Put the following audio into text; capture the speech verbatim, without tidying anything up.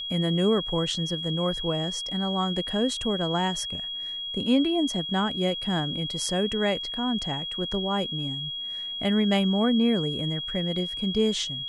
In the newer portions of the Northwest and along the coast toward Alaska, the Indians have not yet come into so direct contact with the white men, and remain more nearly in their primitive condition.